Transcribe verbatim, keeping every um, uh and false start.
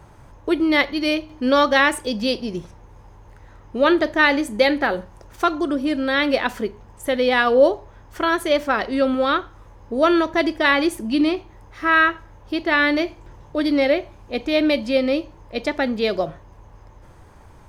ujunnaje ɗiɗi nogas e jeeɗiɗi wonta kalis dental faggudu hirnange Afrique C D A O franc C F A U E M O A wonno kadi kalis Guinée ha hitande ujunere e temed jeenayi e capan jeegom